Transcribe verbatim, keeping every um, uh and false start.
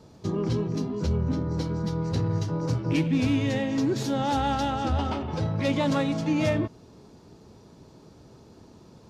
Y piensa que ya no hay tiempo.